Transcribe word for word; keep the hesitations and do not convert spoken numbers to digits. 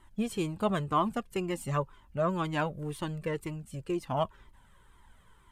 以前國民黨執政嘅時候，兩岸有互信嘅政治基礎。